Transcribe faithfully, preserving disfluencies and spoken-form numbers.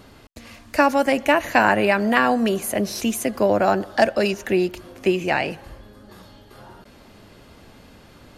Cafodd ei garcharu am naw mis yn Llys y Goron, yr Wyddgrug ddydd Iau.